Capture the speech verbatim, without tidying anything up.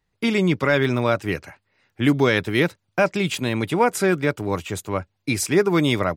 или неправильного ответа. Любой ответ — отличная мотивация для творчества, исследований в работе.